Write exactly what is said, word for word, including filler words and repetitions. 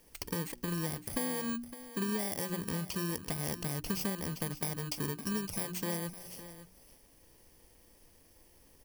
is Leah Pern. Leah is an anti-dietitian and certified in intuitive eating counselor.